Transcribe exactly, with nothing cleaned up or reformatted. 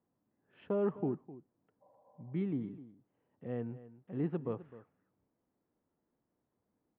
Sherwood, Billy, and Elizebeth.